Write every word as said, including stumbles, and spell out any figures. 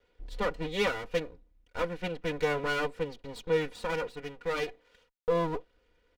start to the year. I think everything's been going well, everything's been smooth, sign-ups have been great, all